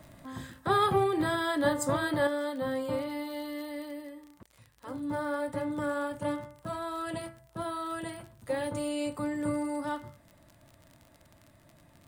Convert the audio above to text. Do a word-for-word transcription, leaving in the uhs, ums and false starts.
ahuna na tswana na ye amata mata ole ole kadi kulluha